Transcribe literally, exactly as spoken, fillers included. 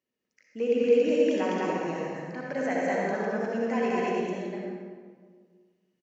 Le librerie di Clark Moore rappresentano una fondamentale utilizzazione